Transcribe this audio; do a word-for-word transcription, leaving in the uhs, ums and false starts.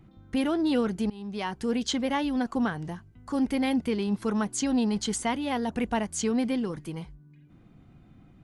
Per ogni ordine inviato riceverai una comanda, contenente le informazioni necessarie alla preparazione dell'ordine.